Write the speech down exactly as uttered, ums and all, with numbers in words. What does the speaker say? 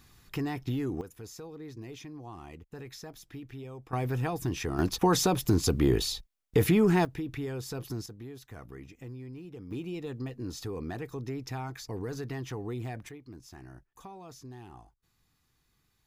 Connect you with facilities nationwide that accepts P P O private health insurance for substance abuse. If you have P P O substance abuse coverage and you need immediate admittance to a medical detox or residential rehab treatment center, call us now.